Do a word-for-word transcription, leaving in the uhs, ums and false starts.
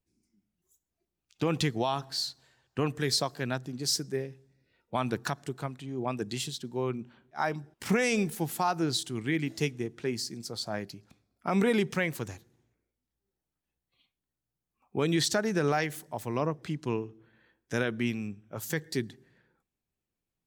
Don't take walks. Don't play soccer, nothing. Just sit there. Want the cup to come to you. Want the dishes to go. And I'm praying for fathers to really take their place in society. I'm really praying for that. When you study the life of a lot of people that have been affected